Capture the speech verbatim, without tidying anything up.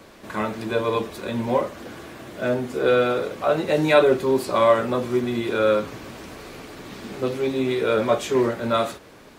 currently developed anymore, and uh, any, any other tools are not really uh, not really uh, mature enough.